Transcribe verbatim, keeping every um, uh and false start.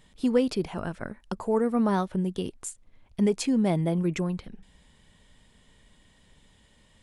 He waited, however, a quarter of a mile from the gates, and the two men then rejoined him.